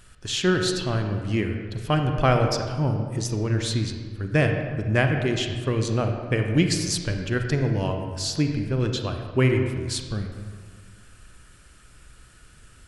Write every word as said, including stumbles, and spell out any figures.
The surest time of year to find the pilots at home is the winter season. For them, with navigation frozen up, they have weeks to spend drifting along in the sleepy village life, waiting for the spring.